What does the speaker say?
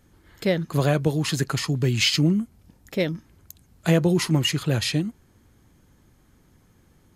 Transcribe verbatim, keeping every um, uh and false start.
כן. כבר היה ברור שזה קשור באישון? כן. היה ברור שהוא ממשיך לעשן?